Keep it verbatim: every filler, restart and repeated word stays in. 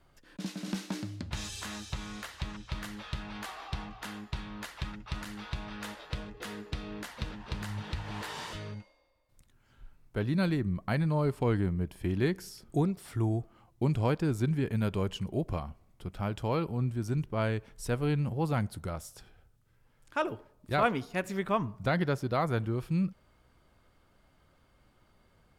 Berliner Leben, eine neue Folge mit Felix und Flo. Und heute sind wir in der Deutschen Oper. Total toll und wir sind bei Severin Hosang zu Gast. Hallo, ja, freue mich, herzlich willkommen. Danke, dass wir da sein dürfen.